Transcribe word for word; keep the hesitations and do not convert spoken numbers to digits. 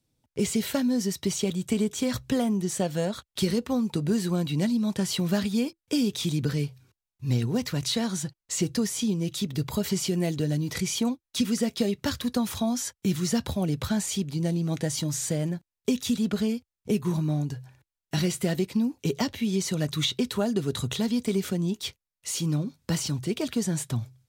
et ses fameuses spécialités laitières pleines de saveurs qui répondent aux besoins d'une alimentation variée et équilibrée. Mais Weight Watchers, c'est aussi une équipe de professionnels de la nutrition qui vous accueille partout en France et vous apprend les principes d'une alimentation saine, équilibrée et gourmande. Restez avec nous et appuyez sur la touche étoile de votre clavier téléphonique. Sinon, patientez quelques instants.